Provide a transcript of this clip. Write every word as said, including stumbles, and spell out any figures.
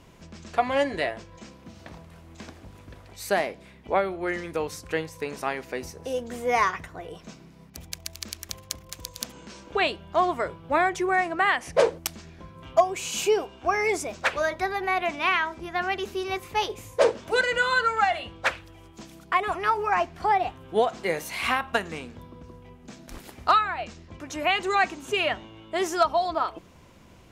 Come on in there. Say, why are you wearing those strange things on your faces? Exactly. Wait, Oliver, why aren't you wearing a mask? Oh shoot, where is it? Well, it doesn't matter now. He's already seen his face. Put it on already! I don't know where I put it. What is happening? All right, put your hands where I can see them. This is a hold-up.